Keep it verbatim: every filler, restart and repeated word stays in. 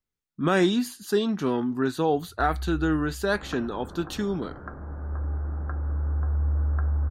Méz's syndrome resolves after the resection of the tumor.